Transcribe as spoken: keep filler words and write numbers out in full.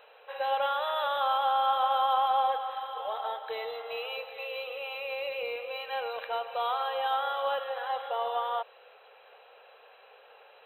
وأقلني فيه من الخطايا والهفوات.